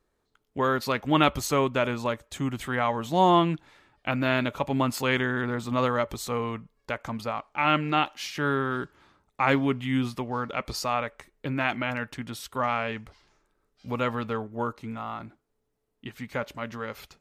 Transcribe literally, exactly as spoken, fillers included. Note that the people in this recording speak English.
where it's like one episode that is like two to three hours long, and then a couple months later, there's another episode that comes out. I'm not sure I would use the word episodic in that manner to describe whatever they're working on, if you catch my drift.